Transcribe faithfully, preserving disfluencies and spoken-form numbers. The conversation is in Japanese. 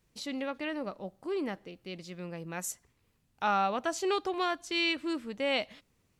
一緒に出かけるのが億劫になっていっている自分がいます。あ私の友達夫婦で